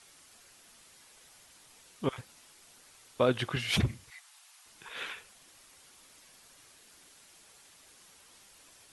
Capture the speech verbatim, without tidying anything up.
Ouais. Bah, du coup, je...